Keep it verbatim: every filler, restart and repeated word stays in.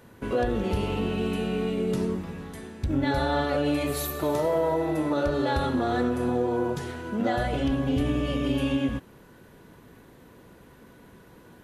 Baliw, nais kong malaman mo na iniibig